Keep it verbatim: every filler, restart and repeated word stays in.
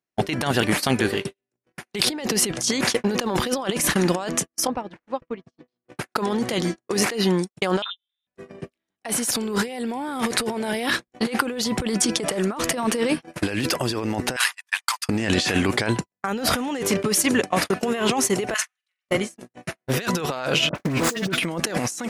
augmenté d'un virgule cinq degré. Les climato-sceptiques, notamment présents à l'extrême droite, s'emparent du pouvoir politique, comme en Italie, aux États-Unis et en Argentine. Assistons-nous réellement à un retour en arrière ? L'écologie politique est-elle morte et enterrée ? La lutte environnementale est-elle cantonnée à l'échelle locale ? Un autre monde est-il possible entre convergence et dépassement du capitalisme ? Vert de rage, une série documentaire en cinq